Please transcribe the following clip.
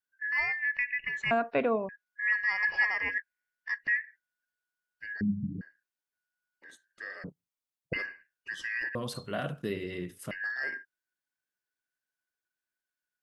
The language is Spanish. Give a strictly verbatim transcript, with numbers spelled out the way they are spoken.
Pero vamos a hablar de... fa-